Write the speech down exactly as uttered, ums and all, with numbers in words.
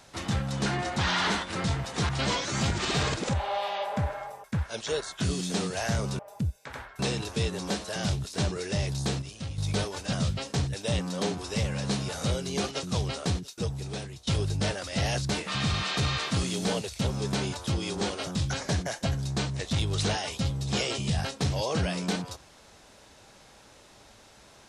I'm just cruising around a little bit in my town, cause I'm relaxed and easy going out. And then over there I see a honey on the corner, looking very cute, and then I'm asking, do you wanna come with me, do you wanna? And she was like, yeah, alright.